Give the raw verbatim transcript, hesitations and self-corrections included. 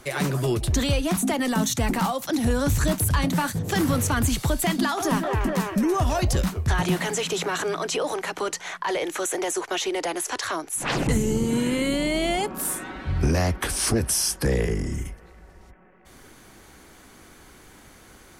Angebot. Drehe jetzt deine Lautstärke auf und höre Fritz einfach fünfundzwanzig Prozent lauter. Nur heute. Radio kann süchtig machen und die Ohren kaputt. Alle Infos in der Suchmaschine deines Vertrauens. It's Black Fritz Day.